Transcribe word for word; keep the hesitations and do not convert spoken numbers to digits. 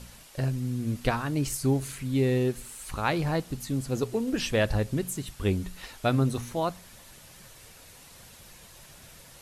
ähm, gar nicht so viel Freiheit bzw. Unbeschwertheit mit sich bringt, weil man sofort